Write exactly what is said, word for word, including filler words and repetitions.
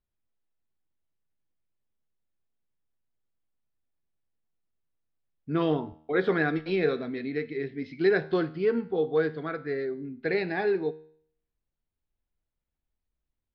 No, por eso me da miedo también. Ir en bicicleta es todo el tiempo, puedes tomarte un tren, algo.